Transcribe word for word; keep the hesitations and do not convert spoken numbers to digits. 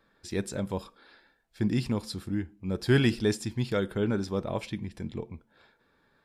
ist jetzt einfach, finde ich, noch zu früh. Und natürlich lässt sich Michael Kölner das Wort Aufstieg nicht entlocken.